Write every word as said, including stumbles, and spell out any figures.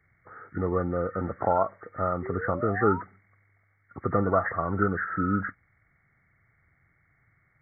you know, in the in the pot um, for the Champions League. But then the West Ham game is huge.